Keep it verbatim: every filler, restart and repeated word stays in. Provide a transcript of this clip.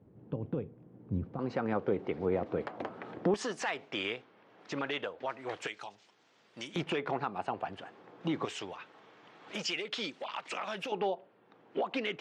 都对，你方向要对，点位要对，不是再跌，这么你的哇，你追空，你一追空，它马上反转，你有个输啊！一起来去，哇，转来做多，我给你。